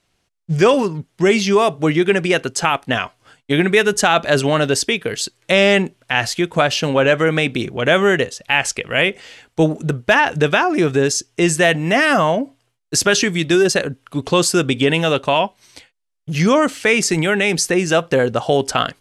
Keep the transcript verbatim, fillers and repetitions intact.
they'll raise you up where you're going to be at the top now. You're going to be at the top as one of the speakers and ask your question, whatever it may be, whatever it is, ask it, right? But the ba- the value of this is that now, especially if you do this at close to the beginning of the call, your face and your name stays up there the whole time.